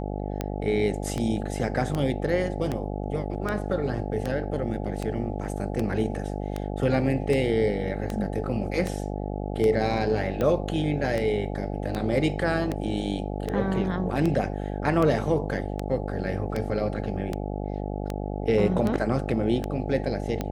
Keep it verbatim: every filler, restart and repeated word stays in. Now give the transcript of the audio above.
Eh, si, si acaso me vi tres, bueno, yo más, pero las empecé a ver, pero me parecieron bastante malitas. Solamente rescaté como tres, que era la de Loki, la de Capitán American y creo que Ajá. Wanda. Ah, no, la de Hawkeye. Hawkeye, la de Hawkeye fue la otra que me vi. Eh, Ajá. completa, no, que me vi completa la serie.